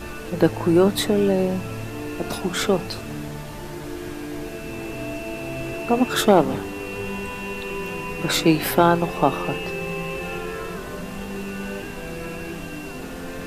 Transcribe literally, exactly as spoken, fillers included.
הדקויות של התחושות. גם עכשיו, בשאיפה הנוכחת.